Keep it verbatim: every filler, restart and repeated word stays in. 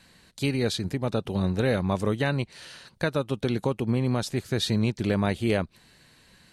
κύρια συνθήματα του Ανδρέα Μαυρογιάννη κατά το τελικό του μήνυμα στη χθεσινή τηλεμαχία.